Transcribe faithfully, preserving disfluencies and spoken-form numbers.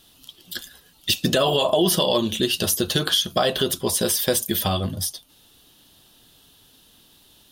Ich bedauere außerordentlich, dass der türkische Beitrittsprozess festgefahren ist.